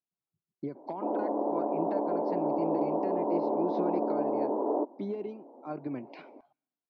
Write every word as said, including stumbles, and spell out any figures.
A contract for interconnection within the Internet is usually called a peering argument.